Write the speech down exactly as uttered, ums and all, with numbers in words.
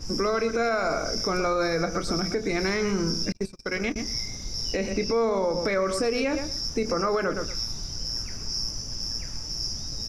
Por ejemplo, ahorita con lo de las personas que tienen esquizofrenia, es tipo, peor sería, tipo, no, bueno,